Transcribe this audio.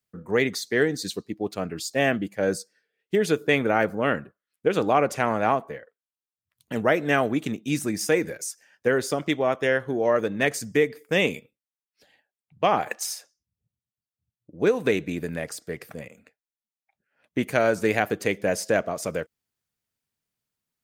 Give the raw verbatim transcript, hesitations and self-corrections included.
great experiences for people to understand, because here's the thing that I've learned. There's a lot of talent out there. And right now we can easily say this. There are some people out there who are the next big thing. But will they be the next big thing? Because they have to take that step outside their